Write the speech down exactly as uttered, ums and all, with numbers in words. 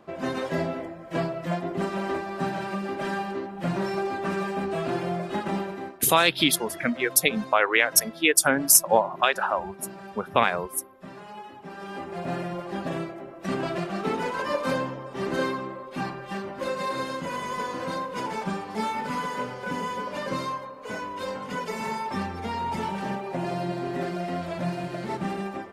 Thioketals can be obtained by reacting ketones or aldehydes with thiols.